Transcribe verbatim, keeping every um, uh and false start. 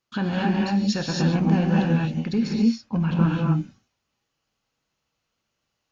generales se recomienda el verde, gris o marrón.